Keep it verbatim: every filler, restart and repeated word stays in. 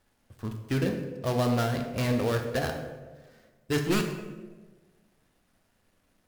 from students, alumni, and or staff. This week,